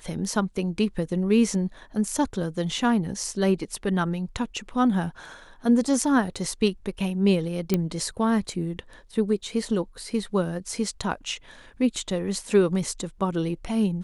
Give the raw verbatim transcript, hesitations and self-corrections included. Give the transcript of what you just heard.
depth him something deeper than reason and subtler than shyness laid its benumbing touch upon her, and the desire to speak became merely a dim disquietude, through which his looks, his words, his touch reached her as through a mist of bodily pain.